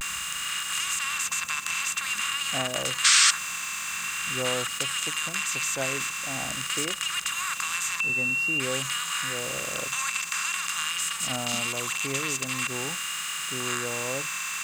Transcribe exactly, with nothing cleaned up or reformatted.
as your subscription, subscribe and save. You can see here your uh, like here you can go to your